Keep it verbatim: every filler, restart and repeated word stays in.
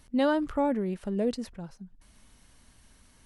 No embroidery for lotus blossom.